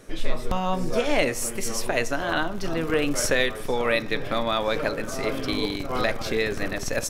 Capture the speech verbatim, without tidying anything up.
Um, yes, this is Faizan. I'm delivering cert for and diploma work health and safety lectures and assessments.